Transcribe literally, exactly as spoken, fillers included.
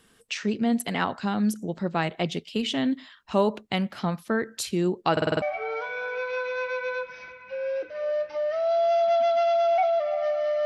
treatments and outcomes will provide education, hope, and comfort to others.